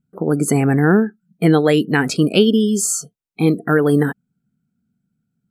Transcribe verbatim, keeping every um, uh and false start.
Examiner in the late nineteen eighties and early nineties.